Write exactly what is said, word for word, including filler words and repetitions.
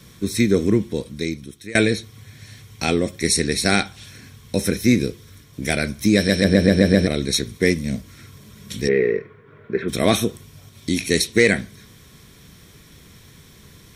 reducido grupo de industriales a los que se les ha ofrecido garantías para el desempeño de, de su trabajo y que esperan